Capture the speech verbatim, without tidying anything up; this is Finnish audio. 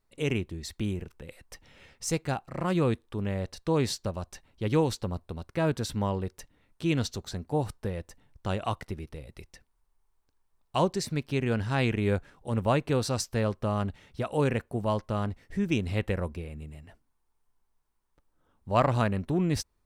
erityispiirteet sekä rajoittuneet, toistavat ja joustamattomat käytösmallit, kiinnostuksen kohteet tai aktiviteetit. Autismikirjon häiriö on vaikeusasteeltaan ja oirekuvaltaan hyvin heterogeeninen. Varhainen tunnistaminen